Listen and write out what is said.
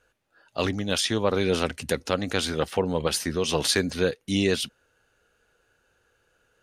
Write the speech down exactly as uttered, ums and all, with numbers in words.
Eliminació barreres arquitectòniques i reforma bastidors al centre i es.